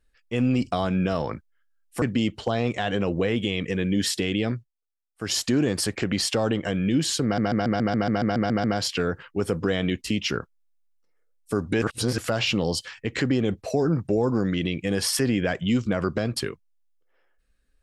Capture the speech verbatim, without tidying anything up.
in the unknown. For could be playing at an away game in a new stadium. For students, it could be starting a new semester with a brand new teacher. For business professionals, it could be an important boardroom meeting in a city that you've never been to.